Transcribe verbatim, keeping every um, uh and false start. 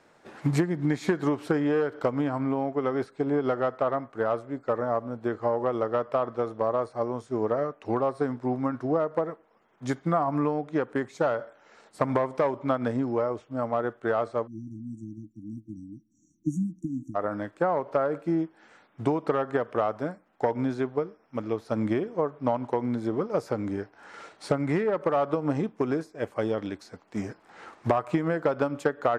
जी, निश्चित रूप से ये कमी हम लोगों को लगे, इसके लिए लगातार हम प्रयास भी कर रहे हैं। आपने देखा होगा लगातार दस बारह सालों से हो रहा है, थोड़ा सा इम्प्रूवमेंट हुआ है, पर जितना हम लोगों की अपेक्षा है संभवतः उतना नहीं हुआ है। उसमें हमारे प्रयास अब करने पड़ेंगे। इसमें कारण है, क्या होता है कि दो तरह के अपराध हैं, कॉग्निजेबल मतलब संज्ञेय और नॉन कॉग्निजेबल असंज्ञेय। संज्ञेय अपराधों में ही पुलिस एफ आई आर लिख सकती है, बाकी में कदम चेक काट